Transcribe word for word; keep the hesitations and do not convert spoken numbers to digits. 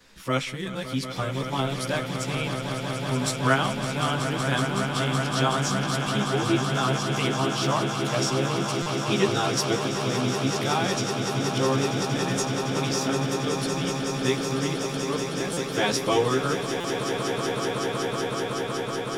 Frustrated like he's playing with lineups that contain Bruce Brown, DeAndre Bembry, James Johnson, people he did not expect. On Sharp, he did not expect to play with these guys the majority of his minutes when he started to go to the big three. Fast forward.